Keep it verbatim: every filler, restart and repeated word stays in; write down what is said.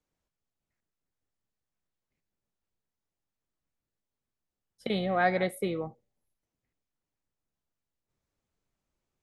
Sí, o agresivo.